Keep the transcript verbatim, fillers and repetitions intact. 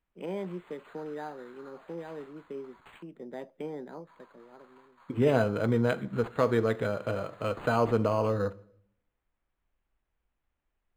And he said twenty dollars. You know, twenty dollars these days is cheap, and back then that was like a lot of money. Yeah, I mean that that's probably like a a, a thousand dollar